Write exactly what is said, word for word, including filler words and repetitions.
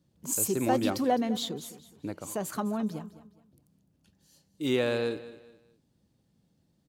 Ça, c'est, c'est pas du tout la même chose. D'accord. Ça sera moins bien. Et euh,